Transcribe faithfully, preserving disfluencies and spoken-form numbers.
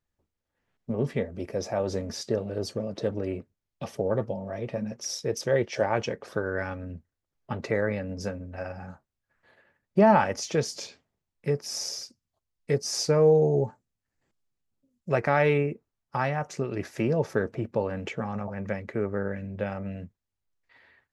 move here because housing still is relatively affordable, right? And it's it's very tragic for um, Ontarians, and uh, yeah, it's just it's it's so like I I absolutely feel for people in Toronto and Vancouver, and um,